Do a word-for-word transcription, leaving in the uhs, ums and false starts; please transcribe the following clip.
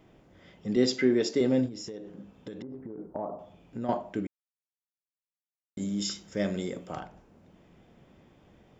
In this previous statement, he said the dispute ought not to be these family apart.